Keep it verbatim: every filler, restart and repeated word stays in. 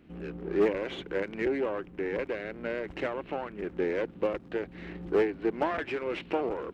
Yes, and New York did, and uh, California did, but uh, the, the margin was four.